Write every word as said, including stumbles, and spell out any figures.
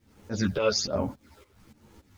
as it does so.